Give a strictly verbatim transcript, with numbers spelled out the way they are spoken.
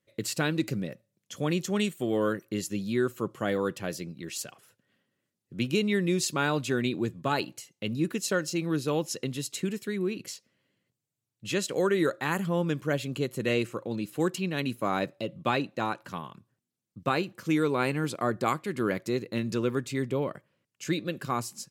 It's time to commit. twenty twenty-four is the year for prioritizing yourself. Begin your new smile journey with Byte, and you could start seeing results in just two to three weeks. Just order your at-home impression kit today for only fourteen ninety-five at byte dot com. Byte clear liners are doctor-directed and delivered to your door. Treatment costs